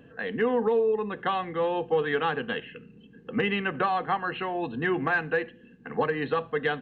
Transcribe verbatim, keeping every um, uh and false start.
A new role in the Congo for the United Nations. The meaning of Dag Hammarskjöld's new mandate and what he's up against.